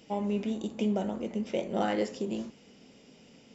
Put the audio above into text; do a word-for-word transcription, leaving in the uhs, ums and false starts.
or maybe eating but not getting fat no lah just kidding